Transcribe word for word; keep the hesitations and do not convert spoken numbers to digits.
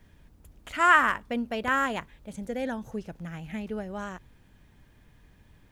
ถ้าเป็นไปได้อะเดี๋ยวฉันจะได้ลองคุยกับนายให้ด้วยว่า